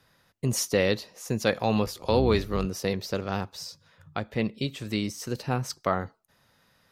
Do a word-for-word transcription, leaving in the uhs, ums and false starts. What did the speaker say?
Instead, since I almost always run the same set of apps, I pin each of these to the taskbar.